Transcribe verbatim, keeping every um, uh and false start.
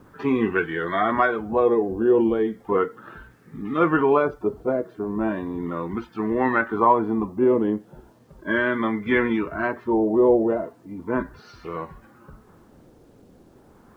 cleaning video. Now, I might have loaded real late, but nevertheless, the facts remain. You know, Mister Warmack is always in the building, and I'm giving you actual real rap events. So.